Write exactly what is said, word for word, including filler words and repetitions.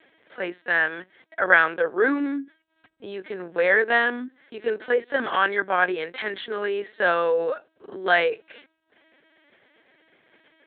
place them around the room. You can wear them. You can place them on your body intentionally. So, like,